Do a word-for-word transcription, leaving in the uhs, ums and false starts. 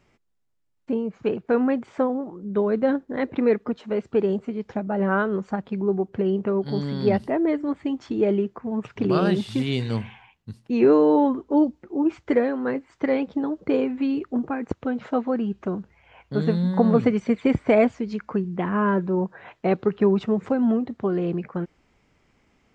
Sim, Fê, foi uma edição doida, né? Primeiro porque eu tive a experiência de trabalhar no Saque Globoplay, então eu consegui Hum, até mesmo sentir ali com os clientes. imagino. E o, o, o estranho, o mais estranho é que não teve um participante favorito. Você, como você Hum, disse, esse excesso de cuidado, é porque o último foi muito polêmico,